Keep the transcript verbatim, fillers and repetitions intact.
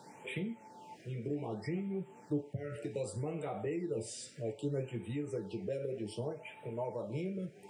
Tim, em Brumadinho, no Parque das Mangabeiras, aqui na divisa de Belo Horizonte com Nova Lima.